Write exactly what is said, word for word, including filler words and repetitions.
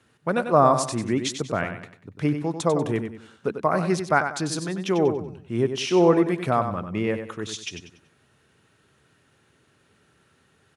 When at last he reached the bank, the people told him that by his baptism in Jordan he had surely become a mere Christian.